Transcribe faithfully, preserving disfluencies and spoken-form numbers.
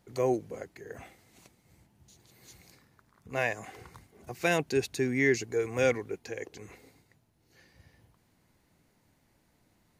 gold back there. Now, I found this two years ago, metal detecting.